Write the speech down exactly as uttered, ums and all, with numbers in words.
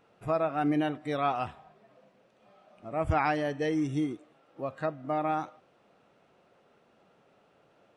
فرغ من القراءة رفع يديه وكبر